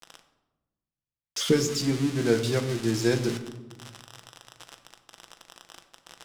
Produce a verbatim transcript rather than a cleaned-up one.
soixante-dix rue de la Vierge des Aides,